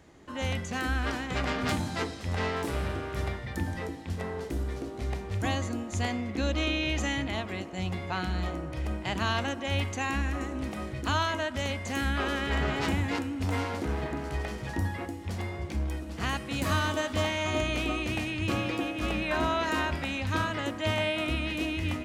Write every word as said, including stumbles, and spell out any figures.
Daytime. Presents and goodies and everything fine at holiday time, holiday time. Happy holiday, oh happy holiday.